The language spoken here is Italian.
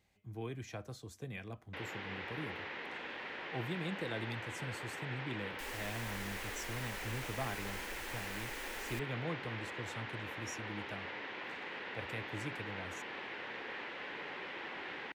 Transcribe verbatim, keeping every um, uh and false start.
voi riusciate a sostenerla appunto sul lungo periodo. Ovviamente l'alimentazione sostenibile è un'alimentazione comunque varia, ok? Si lega molto a un discorso anche di flessibilità, perché è così che deve essere.